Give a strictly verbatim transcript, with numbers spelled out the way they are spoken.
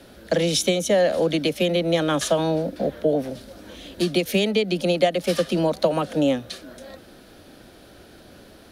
Resistência onde defende a nação, o povo, e defende a dignidade feita Timor Toma.